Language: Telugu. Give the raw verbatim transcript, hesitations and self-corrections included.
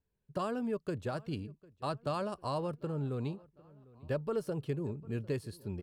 తాళం యొక్క జాతి ఆ తాళ ఆవర్తనంలోని దెబ్బల సంఖ్యను నిర్దేశిస్తుంది.